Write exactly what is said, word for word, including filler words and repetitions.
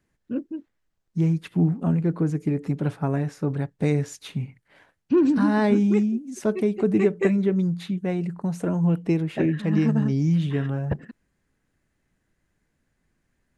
E aí, tipo, a única coisa que ele tem pra falar é sobre a peste. Ai, só que aí quando ele aprende a mentir, velho, ele constrói um roteiro cheio de alienígena.